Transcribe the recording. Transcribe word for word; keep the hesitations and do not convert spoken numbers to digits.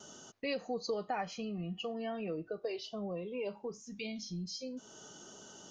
猎户座大星云中央有一个被称为猎户四边形星。